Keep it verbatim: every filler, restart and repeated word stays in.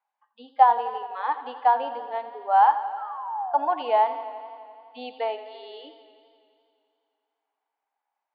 dikali lima dikali dengan dua, kemudian dibagi